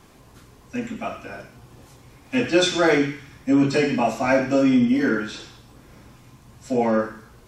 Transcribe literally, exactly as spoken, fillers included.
Think about that. At this rate, it would take about five billion years for